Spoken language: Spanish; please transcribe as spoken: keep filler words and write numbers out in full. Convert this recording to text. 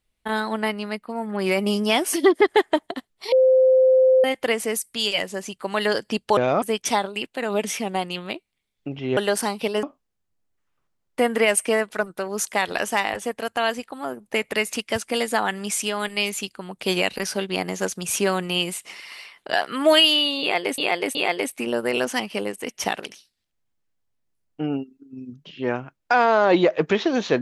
Ah, un anime como muy de niñas, de tres espías, así como lo tipo Ya, de Charlie, pero versión anime. O ya. Los Ángeles, tendrías que de pronto buscarla. O sea, se trataba así como de tres chicas que les daban misiones y como que ellas resolvían esas misiones. Ah, muy al, es- al es- al estilo de Los Ángeles de Charlie. Mm, ya. Ah, ya. Pero ese no es el